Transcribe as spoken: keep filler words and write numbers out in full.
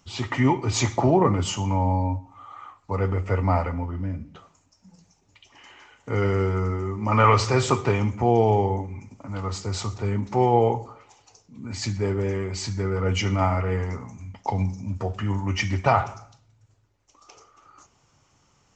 Sicu- sicuro nessuno vorrebbe fermare il movimento, eh, ma nello stesso tempo, nello stesso tempo si deve, si deve ragionare con un po' più lucidità.